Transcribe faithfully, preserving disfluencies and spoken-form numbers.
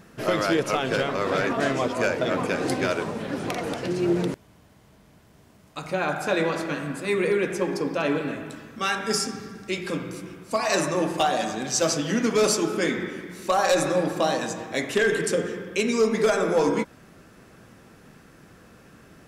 Thanks right, for your time, okay, Jam. All right. Thank you very much. Okay, man. okay, you got it. Okay, I'll tell you what, Spence. He would, he would have talked all day, wouldn't he? Man, listen, it could. Fighters know fighters, and it's just a universal thing. Fighters know fighters, and Kerry can tell anywhere we go in the world. We